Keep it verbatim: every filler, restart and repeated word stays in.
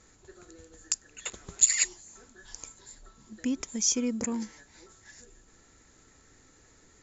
битва серебро